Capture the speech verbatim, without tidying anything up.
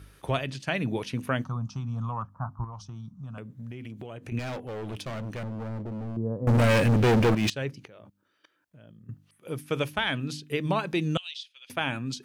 quite entertaining watching Franco Nchini and Loris Capirossi, you know, nearly wiping out all the time going around in the, uh, in the, in the B M W safety car. Um, for the fans, it might have been nice for the fans